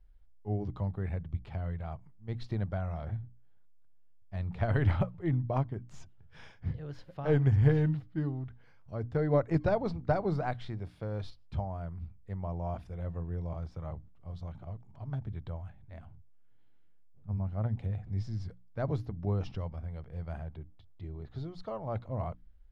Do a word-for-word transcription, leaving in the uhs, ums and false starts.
all the concrete had to be carried up, mixed in a barrow, and carried up in buckets. It was fun. And hand filled. I tell you what, if that wasn't, that was actually the first time in my life that I ever realised that I, I was like, I, I'm happy to die now. I'm like, I don't care. This is, that was the worst job I think I've ever had to, to deal with, because it was kind of like, all right,